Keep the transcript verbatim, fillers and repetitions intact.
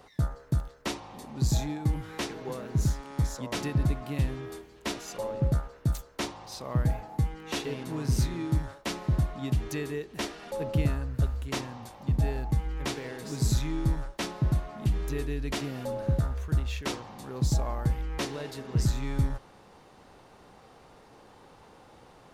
It was you. It was. You did it again. I saw you. Sorry. Shame. It was you. You did it again. Again. You did. Embarrassing. It was you. You did it again. I'm pretty sure. I'm real sorry. Allegedly. It was you.